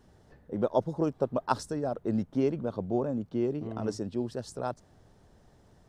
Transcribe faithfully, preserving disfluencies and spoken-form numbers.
Ik ben opgegroeid tot mijn achtste jaar in Nikeri. Ik ben geboren in Nikeri, mm. aan de Sint-Josefstraat.